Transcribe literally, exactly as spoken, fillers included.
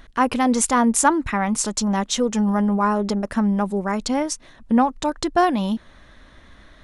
I could understand some parents letting their children run wild and become novel writers, but not Doctor Bunny.